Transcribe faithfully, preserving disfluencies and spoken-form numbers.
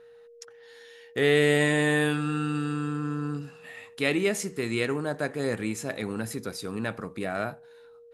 Em, ¿Qué harías si te diera un ataque de risa en una situación inapropiada?